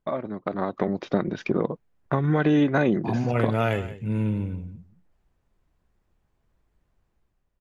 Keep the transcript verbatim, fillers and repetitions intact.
あるのかなと思ってたんですけど、あんまりないんであんまりすか？ない。うん。